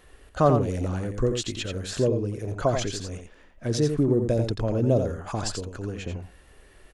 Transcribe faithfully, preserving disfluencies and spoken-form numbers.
Conway and I approached each other slowly and cautiously, as if we were bent upon another hostile collision.